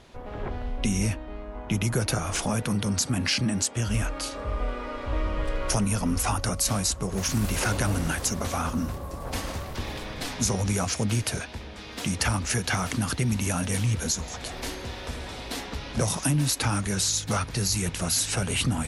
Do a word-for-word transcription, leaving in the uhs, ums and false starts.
Die, die die Götter erfreut und uns Menschen inspiriert. Von ihrem Vater Zeus berufen, die Vergangenheit zu bewahren. So wie Aphrodite, die Tag für Tag nach dem Ideal der Liebe sucht. Doch eines Tages wagte sie etwas völlig Neues.